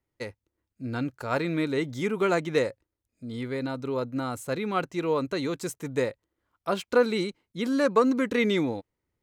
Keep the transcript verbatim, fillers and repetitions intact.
ನನ್ ಕಾರಿನ್ಮೇಲೆ ಗೀರುಗಳಾಗಿದೆ. ನೀವೇನಾದ್ರೂ ಅದ್ನ ಸರಿ ಮಾಡ್ತೀರೋ ಅಂತ ಯೋಚಿಸ್ತಿದ್ದೆ, ಅಷ್ಟ್ರಲ್ಲಿ ಇಲ್ಲೇ ಬಂದ್ಬಿಟ್ರಿ ನೀವು!